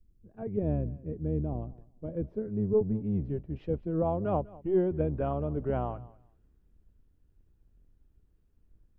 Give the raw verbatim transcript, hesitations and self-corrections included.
Again, it may not, but it certainly will be easier to shift around up here than down on the ground.